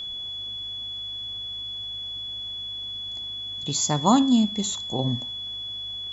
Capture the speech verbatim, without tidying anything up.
рисование песком